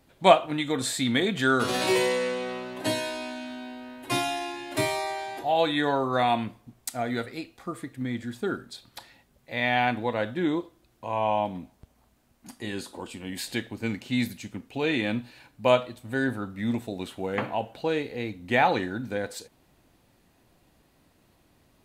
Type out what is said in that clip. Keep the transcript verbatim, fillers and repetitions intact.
But when you go to C major, all your, um, uh, you have eight perfect major thirds. And what I do um, is, of course, you know, you stick within the keys that you can play in, but it's very, very beautiful this way. I'll play a Galliard that's